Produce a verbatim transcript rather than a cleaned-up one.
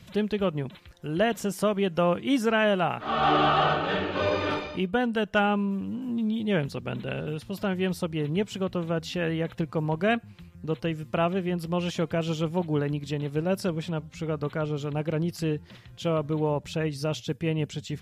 w tym tygodniu lecę sobie do Izraela i będę tam, nie, nie wiem co będę, postanowiłem sobie nie przygotowywać się jak tylko mogę do tej wyprawy, więc może się okaże, że w ogóle nigdzie nie wylecę, bo się na przykład okaże, że na granicy trzeba było przejść zaszczepienie przeciw